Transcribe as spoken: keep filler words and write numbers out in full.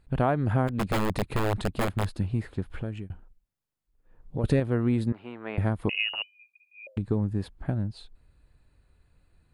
But I'm hardly going to care to give Mister Heathcliff pleasure. Whatever reason he may have for go this penance.